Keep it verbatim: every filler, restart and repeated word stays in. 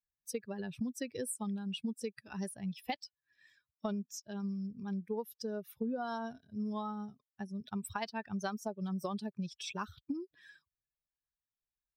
schmutzig, weil er schmutzig ist, sondern schmutzig heißt eigentlich fett. Und ähm, man durfte früher nur, also am Freitag, am Samstag und am Sonntag nicht schlachten.